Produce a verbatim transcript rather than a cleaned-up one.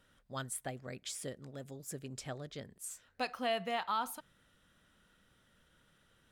once they reach certain levels of intelligence. But Claire, there are some